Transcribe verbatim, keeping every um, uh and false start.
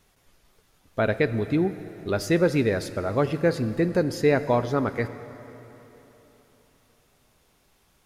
Per aquest motiu, les seves idees pedagògiques intenten ser acords amb aquest